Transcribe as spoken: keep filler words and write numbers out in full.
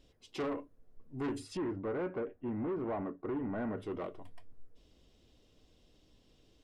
що ви всіх зберете і ми з вами приймемо цю дату.